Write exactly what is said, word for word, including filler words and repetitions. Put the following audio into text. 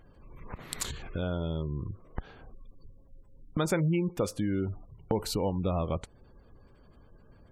Um, men sen hintas det ju också om det här att